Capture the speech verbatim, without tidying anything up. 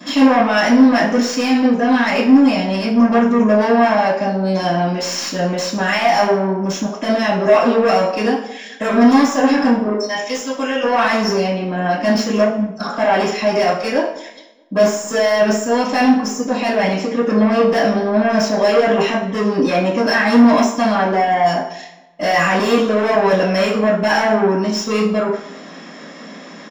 حلوة، مع إنه ما قدرش يعمل ده مع ابنه، يعني ابنه برضه اللي هو كان مش مش معاه أو مش مقتنع برأيه أو كده، رغم إن هو الصراحة كان بينفذ له كل اللي هو عايزه، يعني ما كانش اللي هو متأخر عليه في حاجة أو كده. بس بس هو فعلا قصته حلوة، يعني فكرة إن هو يبدأ من وهو صغير لحد يعني تبقى عينه أصلا على عليه، اللي هو هو لما يكبر بقى ونفسه يكبر